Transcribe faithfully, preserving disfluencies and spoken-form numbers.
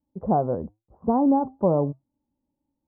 covered. Sign up for a